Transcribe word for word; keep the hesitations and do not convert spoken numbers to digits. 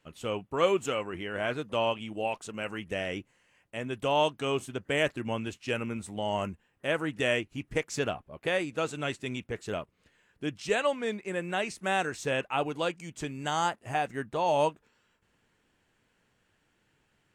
And so Broads over here has a dog. He walks him every day. And the dog goes to the bathroom on this gentleman's lawn every day. He picks it up, okay? He does a nice thing. He picks it up. The gentleman, in a nice manner, said, I would like you to not have your dog